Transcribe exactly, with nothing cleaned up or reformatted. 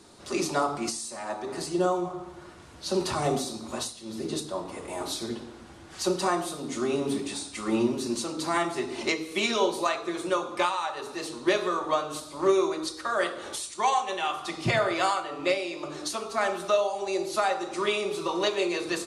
Please not be sad, because, you know, sometimes some questions, they just don't get answered. Sometimes some dreams are just dreams, and sometimes it, it feels like there's no God as this river runs through its current strong enough to carry on a name. Sometimes, though, only inside the dreams of the living is this